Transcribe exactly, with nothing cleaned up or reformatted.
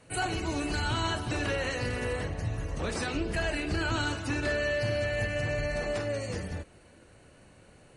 शंभुनाथ रे ओ शंकरनाथ रे।